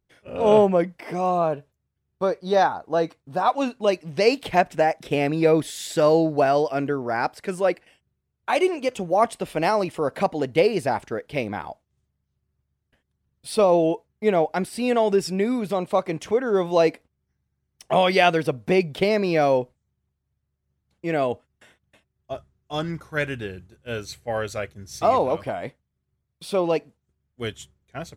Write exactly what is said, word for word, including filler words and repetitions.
Uh, oh my god. But yeah, like, that was, like, they kept that cameo so well under wraps, because, like, I didn't get to watch the finale for a couple of days after it came out. So, you know, I'm seeing all this news on fucking Twitter of, like, oh yeah, there's a big cameo, you know. Uh, uncredited, as far as I can see. Oh, though. Okay. So, like... Which kind of